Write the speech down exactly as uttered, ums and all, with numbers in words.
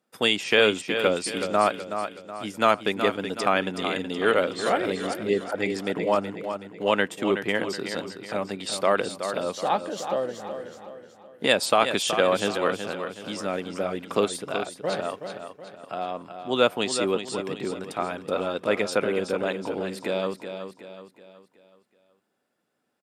shows because he's not he's not been given the time in the in the Euros. Right, I think he's made I think he's made one one or two appearances, and I don't think he started. So Saka's starting. Yeah, Saka's showing his worth, and he's not even valued close to that. So um, we'll definitely see what, what they do in the time. But uh, like I said earlier, they're letting goalies go.